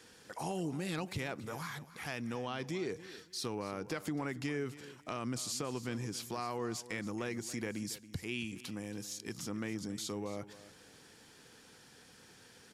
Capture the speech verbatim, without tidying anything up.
Oh, man, okay, I, I had no idea. So uh, definitely want to give uh, Mister Sullivan his flowers and the legacy that he's paved, man. It's, it's amazing. So uh,